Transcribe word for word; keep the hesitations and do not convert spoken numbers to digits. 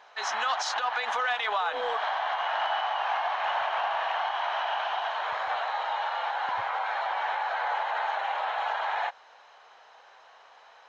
It's not stopping for anyone.